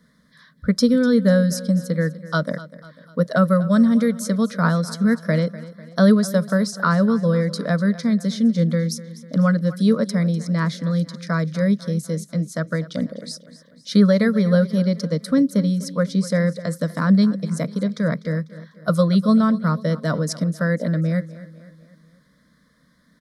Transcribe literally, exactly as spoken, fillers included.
particularly those considered other. With over one hundred civil trials to her credit, Ellie was the first Iowa lawyer to ever transition genders and one of the few attorneys nationally to try jury cases in separate genders. She later relocated to the Twin Cities, where she served as the founding executive director of a legal nonprofit that was conferred an American